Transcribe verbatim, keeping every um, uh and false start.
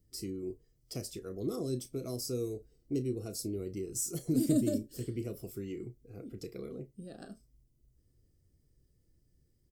to test your herbal knowledge, but also maybe we'll have some new ideas that could be that could be helpful for you uh, particularly. Yeah.